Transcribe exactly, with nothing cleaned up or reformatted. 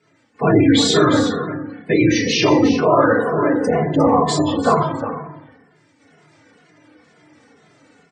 But if you're certain that you should show regard for a dead dog such as I,